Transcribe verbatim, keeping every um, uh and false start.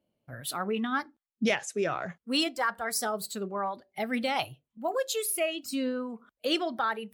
Are we not? Yes, we are. We adapt ourselves to the world every day. What would you say to able-bodied